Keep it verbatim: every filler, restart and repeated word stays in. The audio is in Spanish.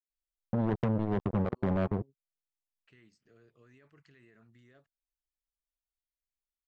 ¿Qué es? O- Odia porque le dieron vida.